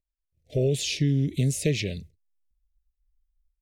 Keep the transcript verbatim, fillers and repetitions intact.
horseshoe incision,